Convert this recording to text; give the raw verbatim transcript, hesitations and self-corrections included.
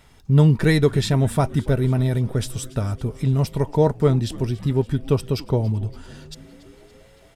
Non credo che siamo fatti per rimanere in questo stato. Il nostro corpo è un dispositivo piuttosto scomodo.